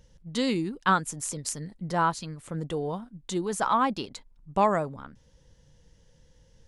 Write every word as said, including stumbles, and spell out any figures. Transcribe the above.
"Do," answered Simpson, darting from the door. "Do as I did. Borrow one."